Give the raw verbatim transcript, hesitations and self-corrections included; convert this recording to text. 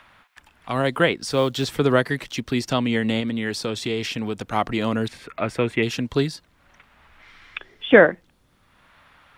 All right, great. So just for the record, could you please tell me your name and your association with the Property Owners Association, please? Sure.